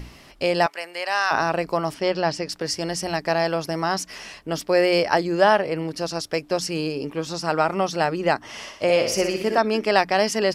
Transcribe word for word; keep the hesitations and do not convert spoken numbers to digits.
El aprender a, a reconocer las expresiones en la cara de los demás nos puede ayudar en muchos aspectos e incluso salvarnos la vida. Eh, se dice también que la cara es el